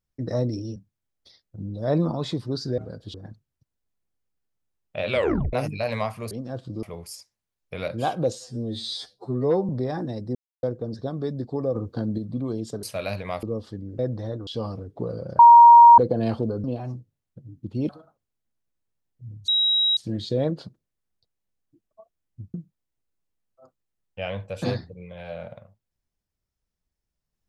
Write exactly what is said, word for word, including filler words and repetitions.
الآلي إيه؟ الآلي معهوش فلوس ده بقى في يعني. آه، لو من ناحيه فاهم؟ الاهلي معاه فلوس. سبعين ألف دولار. فلوس. لا متقلقش. بس مش كلهم يعني هيديله. كان كان بيدي كولر، كان بيديله إيه سبعين بس الاهلي معاه فلوس. دولار في الباد هالو الشهر كو- ده كان هياخد قد إيه يعني؟ كتير. بس مش هينفع. يعني انت شايف ان